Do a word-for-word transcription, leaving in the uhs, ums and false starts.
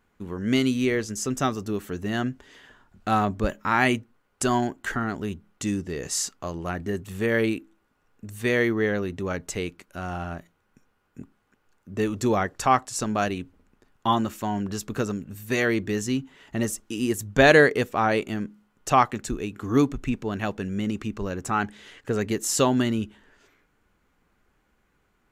over many years, and sometimes I'll do it for them. Uh, but I don't currently do this a lot. Very, very rarely do I take, uh, do I talk to somebody on the phone, just because I'm very busy. And it's it's better if I am talking to a group of people and helping many people at a time, because I get so many